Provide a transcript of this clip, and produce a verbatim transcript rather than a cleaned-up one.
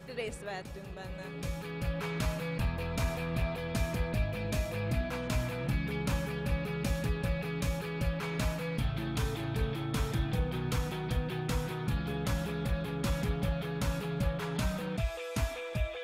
részt vettünk benne.